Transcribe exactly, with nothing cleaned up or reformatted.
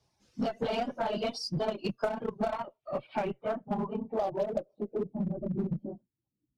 The player pilots the Ikaruga fighter, moving to avoid obstacles under the danger.